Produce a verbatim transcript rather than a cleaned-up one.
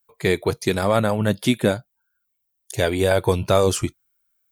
que cuestionaban a una chica que había contado su historia